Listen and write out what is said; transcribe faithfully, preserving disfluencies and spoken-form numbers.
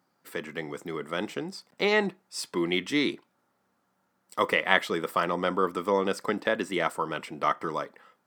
Fidgeting with New Inventions, and Spoonie G. Okay, actually, the final member of the villainous quintet is the aforementioned Doctor Light.